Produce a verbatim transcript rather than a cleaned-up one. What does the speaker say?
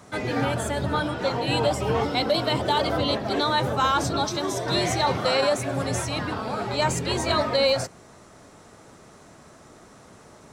Sendo manutenidas. É bem verdade, Felipe, que não é fácil. Nós temos quinze aldeias no município e as quinze aldeias